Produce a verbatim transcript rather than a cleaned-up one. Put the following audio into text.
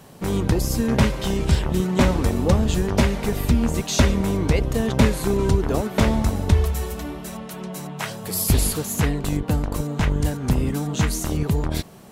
Ni de celui qui l'ignore, mais moi je dis que physique, chimie, métage de zoo dans le vent. Que ce soit celle du balcon, la mélange au sirop.